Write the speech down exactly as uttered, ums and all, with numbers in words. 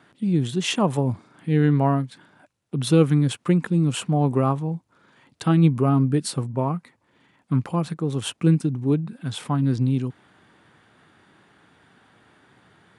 "You use the shovel," he remarked, observing a sprinkling of small gravel, tiny brown bits of bark, and particles of splintered wood as fine as needles.